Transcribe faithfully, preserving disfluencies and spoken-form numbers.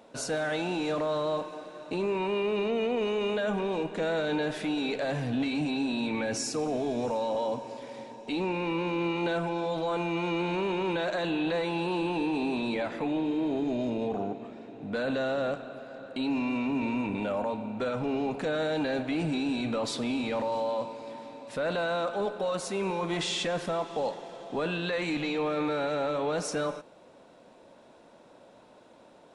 سعيرا إنه كان في أهله مسرورا إنه ظن أن لن يحور بلى إن ربه كان به بصيرا فلا أقسم بالشفق والليل وما وسق